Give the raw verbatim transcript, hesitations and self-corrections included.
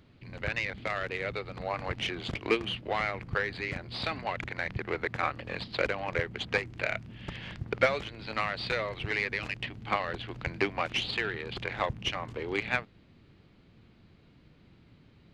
of any authority other than one which is loose, wild, crazy, and somewhat connected with the communists. I don't want to overstate that. The Belgians and ourselves really are the only two powers who can do much serious to help Tshombe. We have